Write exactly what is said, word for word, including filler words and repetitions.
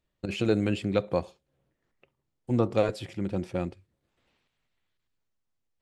Eine Stelle in Mönchengladbach. hundertdreißig Kilometer entfernt.